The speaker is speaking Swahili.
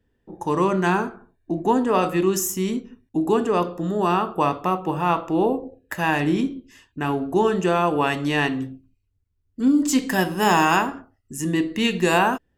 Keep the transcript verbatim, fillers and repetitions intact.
Corona, ugonjwa wa virusi, ugonjwa wa kupumua kwa papo hapo kali na ugonjwa wa nyani. Nchi kadhaa zimepiga